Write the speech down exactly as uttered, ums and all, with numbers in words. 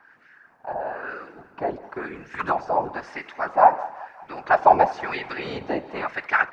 Euh, quelques, une vue d'ensemble de ces trois axes. Donc la formation hybride était en fait caractérisée